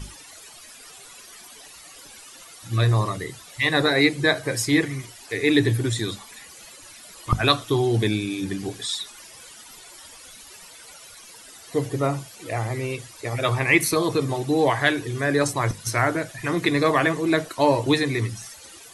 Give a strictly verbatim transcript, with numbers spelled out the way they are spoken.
الله ينور عليك. هنا بقى يبدأ تأثير قلة الفلوس يظهر وعلاقته بال- بالبؤس. شفت بقى؟ يعني يعني لو هنعيد صياغة الموضوع، هل المال يصنع السعادة؟ احنا ممكن نجاوب عليه ونقول لك اه within limits.